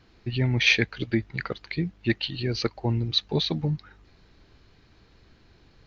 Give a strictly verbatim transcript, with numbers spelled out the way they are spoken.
Додаємо ще кредитні картки, які є законним способом